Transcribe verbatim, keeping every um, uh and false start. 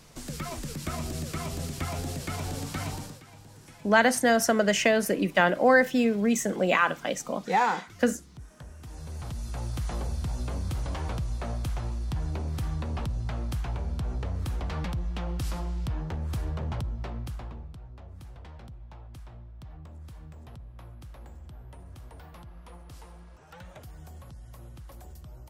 Let us know some of the shows that you've done, or if you recently out of high school. Yeah. Because